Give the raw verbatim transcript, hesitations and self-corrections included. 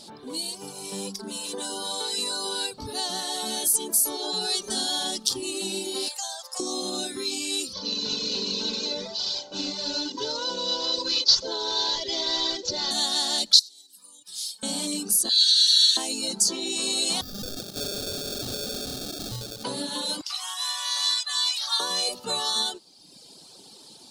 Make me know your presence, Lord, the King of glory here. You know each thought and action, anxiety. How can I hide from